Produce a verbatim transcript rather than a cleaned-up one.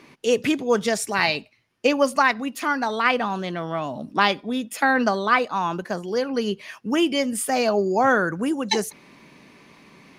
it people were just like, it was like we turned the light on in the room. Like we turned the light on because literally we didn't say a word. We would just